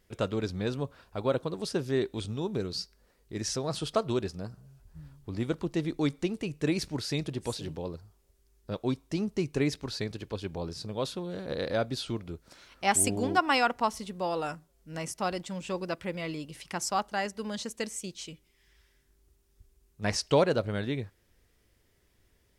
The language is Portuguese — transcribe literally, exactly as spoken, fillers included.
Libertadores mesmo. Agora, quando você vê os números, eles são assustadores, né? Hum. O Liverpool teve oitenta e três por cento de posse Sim. de bola. oitenta e três por cento de posse de bola. Esse negócio é, é absurdo. É a o... segunda maior posse de bola na história de um jogo da Premier League. Fica só atrás do Manchester City. Na história da Premier League?